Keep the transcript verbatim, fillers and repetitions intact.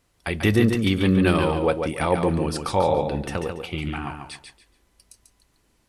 I didn't even know what the album was called until it came out.